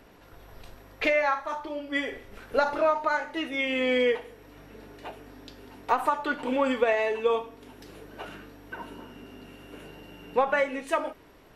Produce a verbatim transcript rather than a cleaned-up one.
che ha fatto un la prima parte di ha fatto il primo livello. Vabbè, iniziamo.